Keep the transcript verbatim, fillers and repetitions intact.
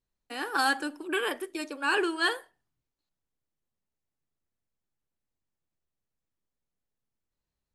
Đó, ờ, tôi cũng rất là thích vô trong đó luôn á.